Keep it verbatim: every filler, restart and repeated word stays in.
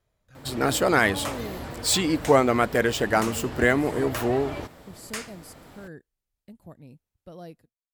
Nacionais. Se e quando a matéria chegar no Supremo, eu vou... We're so against Kurt and Courtney, but like